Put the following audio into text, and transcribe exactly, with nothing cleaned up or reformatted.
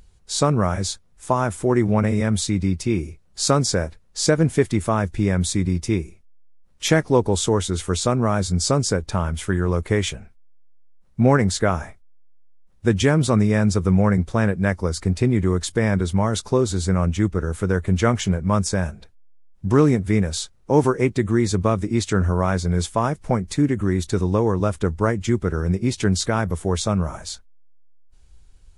Sunrise, five forty-one a m C D T, sunset, seven fifty-five p m C D T. Check local sources for sunrise and sunset times for your location. Morning sky. The gems on the ends of the morning planet necklace continue to expand as Mars closes in on Jupiter for their conjunction at month's end. Brilliant Venus, over eight degrees above the eastern horizon, is five point two degrees to the lower left of bright Jupiter in the eastern sky before sunrise.